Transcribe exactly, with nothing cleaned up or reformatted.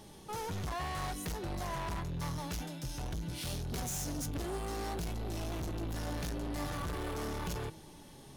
Blessings blooming in the night.